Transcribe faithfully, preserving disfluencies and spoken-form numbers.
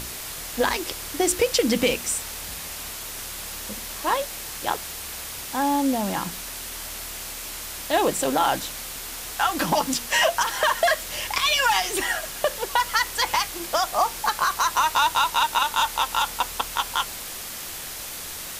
like this picture depicts. Hi? Yep. Um, there we are. Oh, it's so large. Oh, God. Anyways, that's a handle.